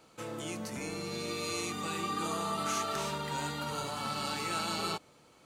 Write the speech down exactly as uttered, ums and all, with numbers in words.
И ты поймешь, какая